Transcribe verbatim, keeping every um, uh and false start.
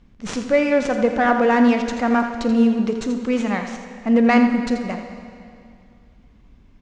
The superiors of the Parabolani are to come up to me with the two prisoners, and the men who took them.